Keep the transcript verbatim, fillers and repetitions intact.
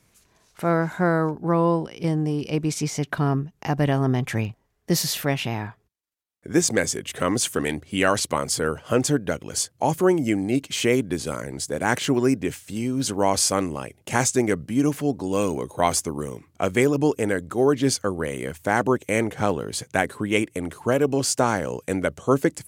for her role in the A B C sitcom Abbott Elementary. This is Fresh Air. This message comes from N P R sponsor Hunter Douglas, offering unique shade designs that actually diffuse raw sunlight, casting a beautiful glow across the room. Available in a gorgeous array of fabric and colors that create incredible style and the perfect